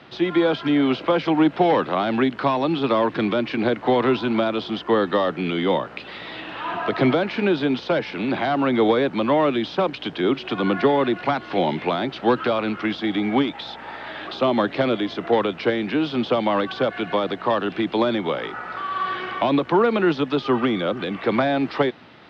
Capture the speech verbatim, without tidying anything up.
C B S News Special Report. I'm Reed Collins at our convention headquarters in Madison Square Garden, New York. The convention is in session, hammering away at minority substitutes to the majority platform planks worked out in preceding weeks. Some are Kennedy-supported changes, and some are accepted by the Carter people anyway. On the perimeters of this arena, in command trade...